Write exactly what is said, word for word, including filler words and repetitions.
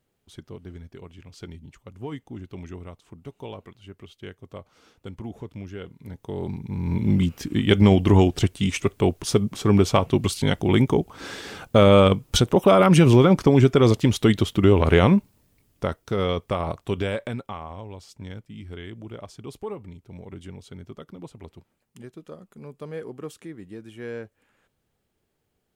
si to Divinity Original Sin jedničku a dvojku, že to můžou hrát furt dokola, protože prostě jako ta, ten průchod může jako být jednou, druhou, třetí, čtvrtou, sedmdesátou prostě nějakou linkou. Uh, předpokládám, že vzhledem k tomu, že teda zatím stojí to studio Larian, tak ta, to D N A vlastně té hry bude asi dost podobný tomu Original Sin. Je to tak, nebo se pletu? Je to tak. No tam je obrovský vidět, že